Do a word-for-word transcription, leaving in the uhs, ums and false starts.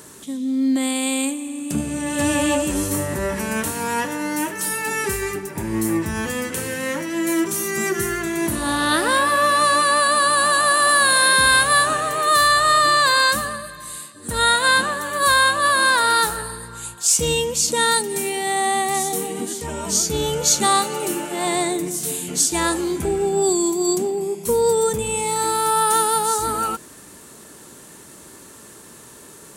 to me. Ah, ah, ah, 心上人，心上人，想不姑娘。